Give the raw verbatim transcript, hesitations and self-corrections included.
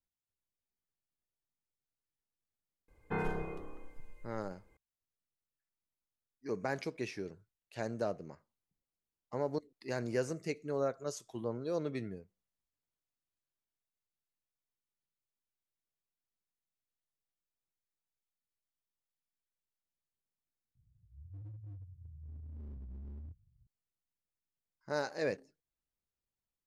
Ha. Yo, ben çok yaşıyorum kendi adıma. Ama bu yani yazım tekniği olarak nasıl kullanılıyor onu bilmiyorum. Ha, evet.